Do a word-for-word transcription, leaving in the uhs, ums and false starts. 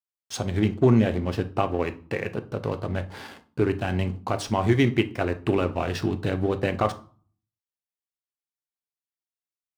niin hyvin kunnianhimoiset tavoitteet, että tuota, me pyritään niin katsomaan hyvin pitkälle tulevaisuuteen vuoteen